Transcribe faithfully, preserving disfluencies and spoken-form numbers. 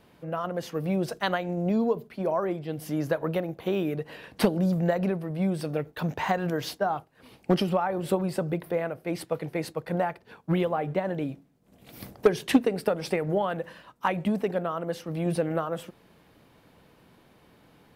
anonymous reviews, and I knew of P R agencies that were getting paid to leave negative reviews of their competitor stuff, which is why I was always a big fan of Facebook and Facebook Connect, Real Identity. There's two things to understand. One, I do think anonymous reviews and anonymous